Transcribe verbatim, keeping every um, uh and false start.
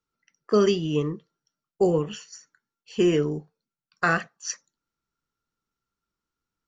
glin, wrth, hyw, at.